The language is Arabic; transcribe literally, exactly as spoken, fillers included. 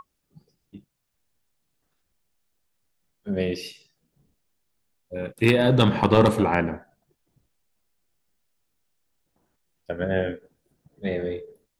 ماشي. آه، ايه اقدم حضارة في العالم؟ تمام. مية مية.